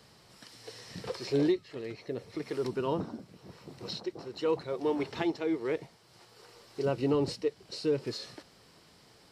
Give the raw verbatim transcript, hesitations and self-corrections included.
Just literally going to flick a little bit on. I'll stick to the gel coat, and when we paint over it, you'll have your non-stick surface.